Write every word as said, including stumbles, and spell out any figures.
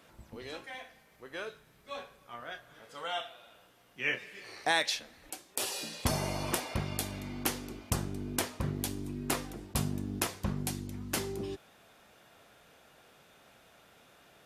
We good? Okay. We're good? Good. All right. That's a wrap. Yeah. Action.